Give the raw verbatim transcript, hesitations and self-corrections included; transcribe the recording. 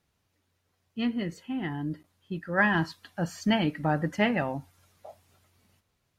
In his hand he grasped a snake by the tail.